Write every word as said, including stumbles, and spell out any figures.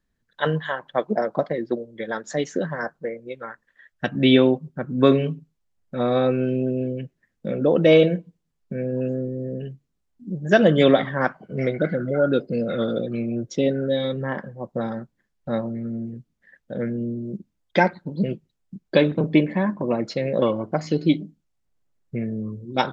ăn hạt hoặc là có thể dùng để làm xay sữa hạt, về như là hạt điều, hạt vừng, ờ, đỗ đen, ừm, rất là nhiều loại hạt mình có thể mua được ở trên ờ, mạng, hoặc là ờm, ừm, các kênh thông tin khác, hoặc là trên ở các siêu thị. Ừm, bạn